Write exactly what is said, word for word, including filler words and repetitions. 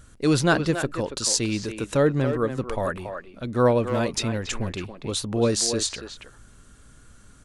It was not difficult to see that the third member of the party, a girl of nineteen or twenty, was the boy's sister.